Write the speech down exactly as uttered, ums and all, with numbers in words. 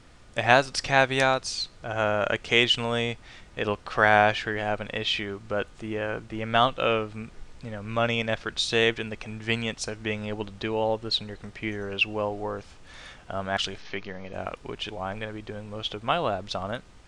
It has its caveats. Uh, occasionally it'll crash or you have an issue, but the uh, the amount of you know money and effort saved and the convenience of being able to do all of this on your computer is well worth um, actually figuring it out, which is why I'm going to be doing most of my labs on it.